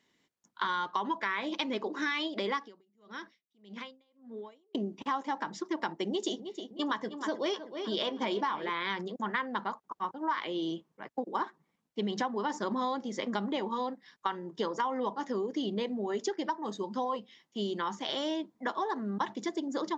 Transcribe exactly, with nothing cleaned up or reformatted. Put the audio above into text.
À, có một cái em thấy cũng hay, đấy là, kiểu, bình thường á, thì mình hay nêm muối mình theo theo cảm xúc, theo cảm tính ấy chị. chị. Nhưng mà thực sự ấy, thì em thấy bảo là những món ăn mà có có các loại loại củ á, thì mình cho muối vào sớm hơn thì sẽ ngấm đều hơn. Còn, kiểu, rau luộc các thứ thì nêm muối trước khi bắc nồi xuống thôi, thì nó sẽ đỡ làm mất cái chất dinh dưỡng trong